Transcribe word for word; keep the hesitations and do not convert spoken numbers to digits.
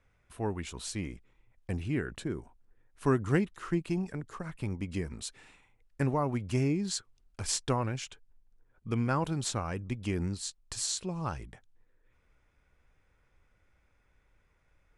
For we shall see, and hear too. For a great creaking and cracking begins, and while we gaze, astonished, the mountainside begins to slide.